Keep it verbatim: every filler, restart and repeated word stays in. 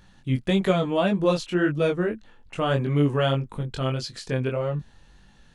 You think I'm lying, blustered Leverett, trying to move round Quintana's extended arm.